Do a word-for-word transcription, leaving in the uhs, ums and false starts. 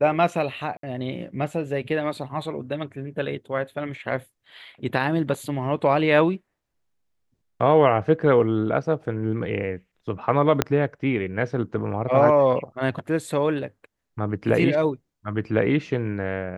ده مثل ح... يعني مثل زي كده مثلا حصل قدامك ان انت لقيت واحد فعلا مش عارف يتعامل بس مهاراته عالية قوي. اه، وعلى فكرة وللأسف إن الم... يعني سبحان الله بتلاقيها كتير، الناس اللي بتبقى مهاراتها عالية اه انا كنت لسه هقول لك ما كتير بتلاقيش قوي. ما بتلاقيش إن